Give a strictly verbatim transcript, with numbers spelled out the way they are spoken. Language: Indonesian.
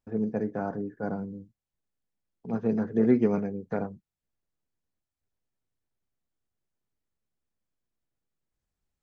masih mencari-cari sekarang nih. Mas Ena sendiri gimana nih sekarang?